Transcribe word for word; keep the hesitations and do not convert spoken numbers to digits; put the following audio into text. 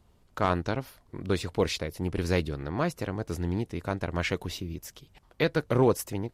Канторов, до сих пор считается непревзойденным мастером, это знаменитый кантор Моше Кусевицкий. Это родственник